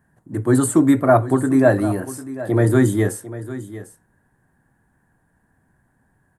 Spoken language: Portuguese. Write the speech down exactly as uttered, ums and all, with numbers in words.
Depois eu subi para Porto de Galinhas. Fiquei mais dois dias.